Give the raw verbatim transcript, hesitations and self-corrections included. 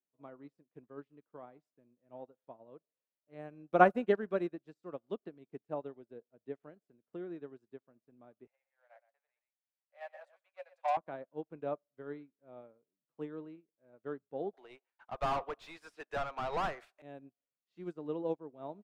my recent conversion to Christ and, and all that followed. And but I think everybody that just sort of looked at me could tell there was a, a difference, and clearly there was a difference in my behavior and activity. And as we began to talk, I opened up very uh, clearly, uh, very boldly about what Jesus had done in my life. And she was a little overwhelmed.